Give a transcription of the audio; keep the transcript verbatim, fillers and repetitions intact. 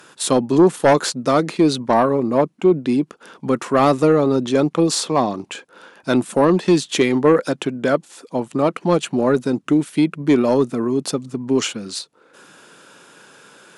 So Blue Fox dug his burrow not too deep, but rather on a gentle slant, and formed his chamber at a depth of not much more than two feet below the roots of the bushes.